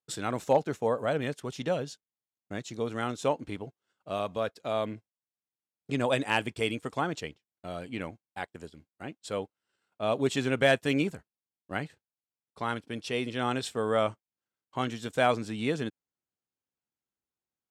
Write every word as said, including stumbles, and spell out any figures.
listen, I don't fault her for it, right? I mean, that's what she does, right? She goes around insulting people, uh, but, um, you know, and advocating for climate change, uh, you know, activism, right? So, uh, which isn't a bad thing either, right? Climate's been changing on us for uh, hundreds of thousands of years, and